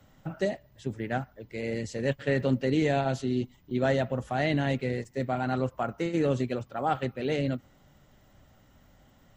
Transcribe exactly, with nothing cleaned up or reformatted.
sufrirá. El que se deje de tonterías y, y vaya por faena y que esté para ganar los partidos y que los trabaje y pelee y no